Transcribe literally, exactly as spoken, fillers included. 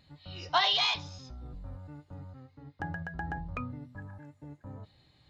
Oh yes!